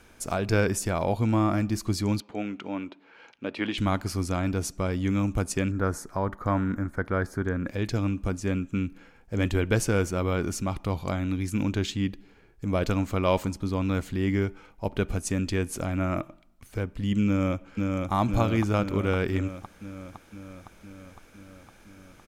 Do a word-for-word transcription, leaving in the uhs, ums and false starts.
Das Alter ist ja auch immer ein Diskussionspunkt und natürlich mag es so sein, dass bei jüngeren Patienten das Outcome im Vergleich zu den älteren Patienten eventuell besser ist, aber es macht doch einen Riesenunterschied im weiteren Verlauf, insbesondere Pflege, ob der Patient jetzt eine verbliebene eine Armparise hat oder eben... Eine, eine, eine,